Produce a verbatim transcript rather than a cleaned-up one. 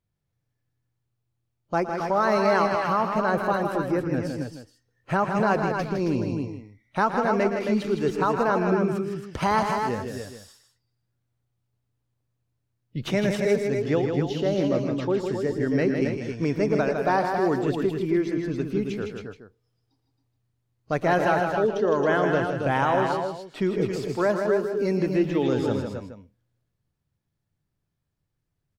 Like crying out, how can I find forgiveness? How can I be clean? How can I make peace with this? How can I move past this? You can't escape the guilt and shame of the choices that you're making. I mean, think about it. Fast forward just fifty years into the future. Like as our culture around us vows to expressive individualism,